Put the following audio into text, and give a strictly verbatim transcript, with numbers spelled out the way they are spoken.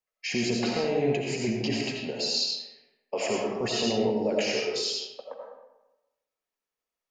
She was acclaimed for the giftedness of her personal lectures.